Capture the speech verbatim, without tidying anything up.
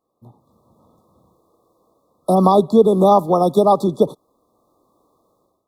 Am I good enough when I get out to